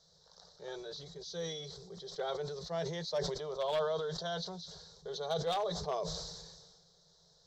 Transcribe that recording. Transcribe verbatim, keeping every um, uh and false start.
And as you can see, we just drive into the front hitch like we do with all our other attachments. There's a hydraulic pump.